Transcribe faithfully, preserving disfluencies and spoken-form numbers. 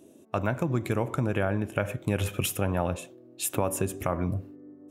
Однако блокировка на реальный трафик не распространялась. Ситуация исправлена.